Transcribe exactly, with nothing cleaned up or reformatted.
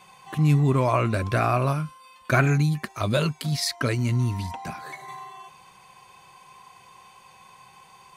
knihu Roalda Dahla Karlík a velký skleněný výtah.